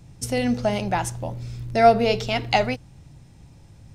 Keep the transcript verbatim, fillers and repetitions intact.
interested in playing basketball. There will be a camp every